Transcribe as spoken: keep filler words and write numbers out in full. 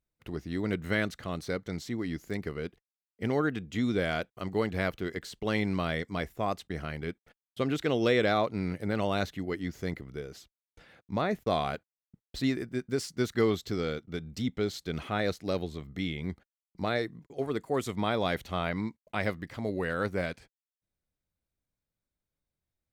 with you an advanced concept and see what you think of it. In order to do that, I'm going to have to explain my, my thoughts behind it. So I'm just going to lay it out, and, and then I'll ask you what you think of this. My thought, see, th- this this goes to the, the deepest and highest levels of being. My over the course of my lifetime, I have become aware that